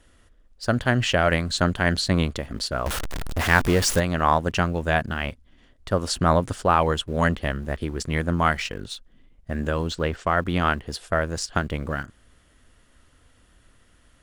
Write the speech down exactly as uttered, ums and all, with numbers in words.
sometimes shouting, sometimes singing to himself, the happiest thing in all the jungle that night, till the smell of the flowers warned him that he was near the marshes, and those lay far beyond his farthest hunting ground.